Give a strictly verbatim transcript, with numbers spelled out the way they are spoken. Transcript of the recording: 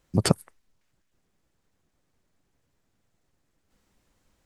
مت-